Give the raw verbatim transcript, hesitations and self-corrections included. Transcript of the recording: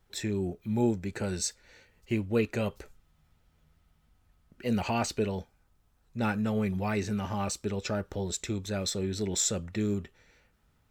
to move because he'd wake up in the hospital not knowing why he's in the hospital, try to pull his tubes out, so he was a little subdued.